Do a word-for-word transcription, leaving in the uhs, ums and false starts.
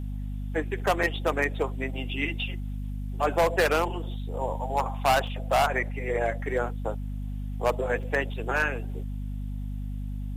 Especificamente também sobre meningite, nós alteramos uma faixa etária, que é a criança, o adolescente, né,